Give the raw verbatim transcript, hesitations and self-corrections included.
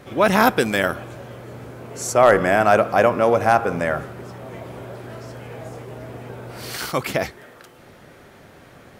What happened there? Sorry, man. I don't, I don't know what happened there. Okay.